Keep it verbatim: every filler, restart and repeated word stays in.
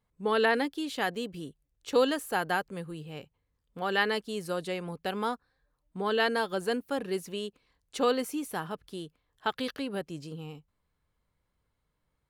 مولانا کی شادی بھی چھولس سادات میں ہوئی ہے مولانا کی زوجہ محترمہ مولانا غضنفر رضوی چھولسی صاحب کی حقیقی بھتیجی ہیں ۔